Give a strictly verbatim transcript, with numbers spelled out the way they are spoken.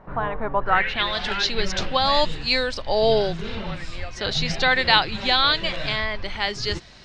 Planet Cripple Dog Challenge when she was twelve years old. So she started out young and has just